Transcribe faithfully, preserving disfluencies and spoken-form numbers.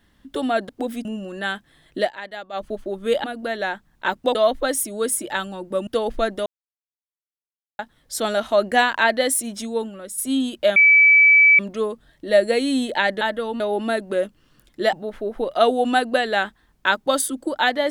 tome kpovitɔ mumu na le aɖabaƒoƒo ʋɛ megbe la, akpɔ dɔwɔƒe si wosi aŋɔ gbemutɔwo ƒe dɔwɔƒe srɔ̃lexɔ gã aɖe si dzi woŋlɔ C E M ɖo le ɣeyiɣi aɖewo megbe. Le ƒoƒoƒo ewo megbe la, akpɔ suku aɖe